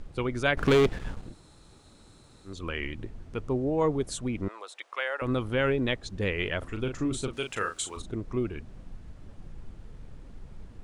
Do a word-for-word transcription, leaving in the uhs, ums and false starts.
So exactly laid that the war with Sweden was declared on the very next day after the Truce of the Turks was concluded.